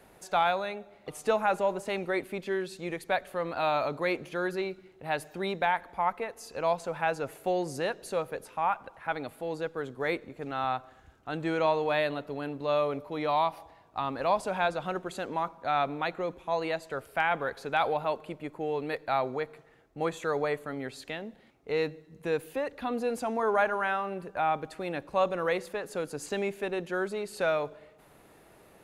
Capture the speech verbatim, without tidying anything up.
styling. It still has all the same great features you'd expect from a, a great jersey. It has three back pockets. It also has a full zip, so if it's hot, having a full zipper is great. You can uh, undo it all the way and let the wind blow and cool you off. Um, it also has one hundred percent uh, micro polyester fabric, so that will help keep you cool and uh, wick moisture away from your skin. It, the fit comes in somewhere right around uh, between a club and a race fit, so it's a semi-fitted jersey. So